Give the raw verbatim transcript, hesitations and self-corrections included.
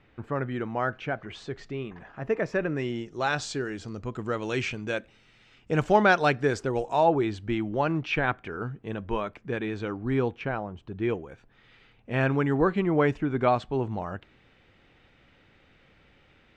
in front of you to Mark chapter sixteen. I think I said in the last series on the book of Revelation that in a format like this, there will always be one chapter in a book that is a real challenge to deal with. And when you're working your way through the Gospel of Mark,